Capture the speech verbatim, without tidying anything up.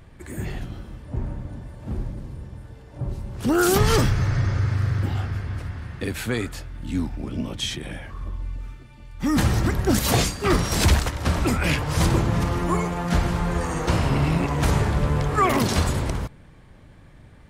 A fate you will not share.